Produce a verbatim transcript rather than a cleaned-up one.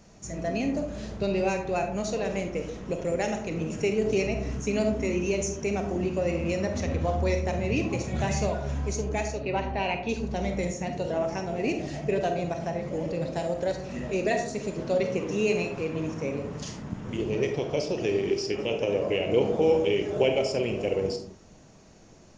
asentamiento, donde va a actuar no solamente los programas que el Ministerio tiene, sino te diría el sistema público de vivienda, ya que vos puedes estar MEVIP, que es un caso, es un caso que va a estar aquí justamente en Salto trabajando MEVIP, pero también va a estar el Junto y va a estar otros eh, brazos ejecutores que tiene el Ministerio. Bien, en estos casos de, se trata de realojo, eh, ¿cuál va a ser la intervención?